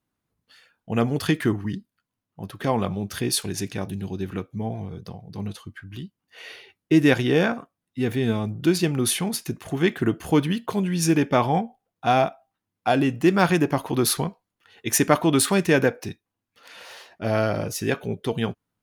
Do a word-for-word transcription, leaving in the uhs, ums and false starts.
On a montré que oui. En tout cas, on l'a montré sur les écarts du neurodéveloppement, heu, dans dans notre publi et derrière, il y avait un deuxième notion, c'était de prouver que le produit conduisait les parents à aller démarrer des parcours de soins et que ces parcours de soins étaient adaptés. Heu, c'est-à-dire qu'on t'orient